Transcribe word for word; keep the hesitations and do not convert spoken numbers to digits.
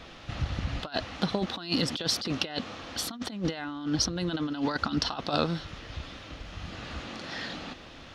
But the whole point is just to get something down, something that I'm going to work on top of.